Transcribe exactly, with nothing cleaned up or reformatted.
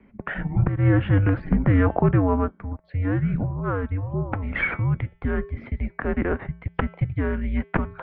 Mbere ya Jenoside yakorewe Abatutsi yari umwarimu mu ishuri rya gisirikare afite ipeti rya Liyetona.